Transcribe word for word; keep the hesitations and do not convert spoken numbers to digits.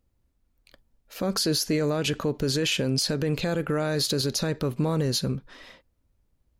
Fox's theological positions have been categorized as a type of monism.